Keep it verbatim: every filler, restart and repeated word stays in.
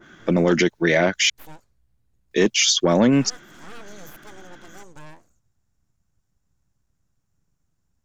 an allergic reaction, itch, swelling.